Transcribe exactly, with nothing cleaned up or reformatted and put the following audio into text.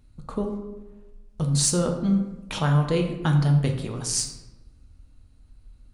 Cool, uncertain, cloudy and ambiguous.